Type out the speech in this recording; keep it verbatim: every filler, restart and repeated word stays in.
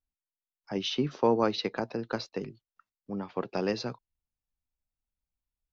Així fou aixecat el castell, una fortalesa.